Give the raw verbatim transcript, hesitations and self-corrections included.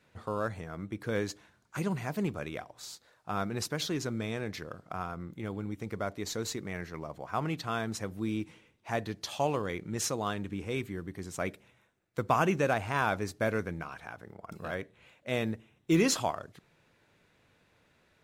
her or him because I don't have anybody else. Um, and especially as a manager, um, you know, when we think about the associate manager level, how many times have we had to tolerate misaligned behavior because it's like the body that I have is better than not having one, right? And it is hard.